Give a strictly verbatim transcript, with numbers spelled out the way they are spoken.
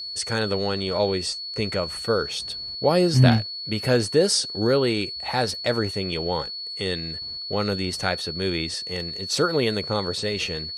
is kind of the one you always think of first. Why is mm-hmm. that? Because this really has everything you want in one of these types of movies, and it's certainly in the conversation.